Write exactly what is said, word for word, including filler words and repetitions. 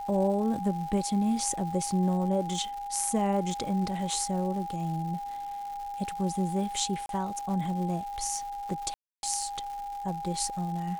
All the bitterness of this knowledge surged into her soul again. It was as if she felt on her lips the taste of dishonor.